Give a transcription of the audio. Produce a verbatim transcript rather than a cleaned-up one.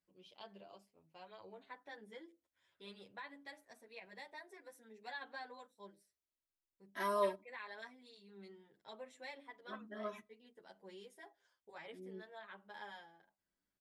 مش قادرة اصلا، فاهمة؟ وانا حتى نزلت يعني بعد الثلاث اسابيع بدأت انزل، بس مش بلعب بقى لور خالص. كنت بلعب اه. كده على مهلي من ابر شوية لحد بقى واحدة ما واحدة. رجلي تبقى كويسة، وعرفت ان مم. انا العب بقى